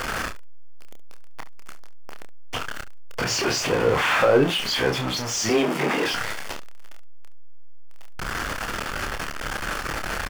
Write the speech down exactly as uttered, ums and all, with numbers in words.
Das ist leider falsch, das wäre zumindest sieben gewesen.